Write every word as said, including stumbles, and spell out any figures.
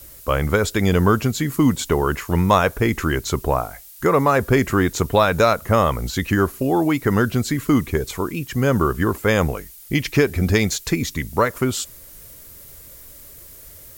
by investing in emergency food storage from My Patriot Supply. Go to my patriot supply dot com and secure four-week emergency food kits for each member of your family. Each kit contains tasty breakfast,